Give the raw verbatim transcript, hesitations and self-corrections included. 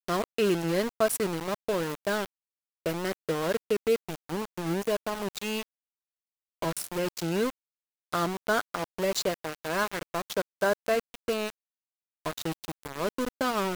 हांव "एलियन" हो सिनेमा पळयतां तेन्ना दर खेपे भितून भंय जाता म्हजी. असले जीव आमकां आपल्या शेकातळा हाडपाक शकतात काय कितें अशें चिंतत उरतां हांव.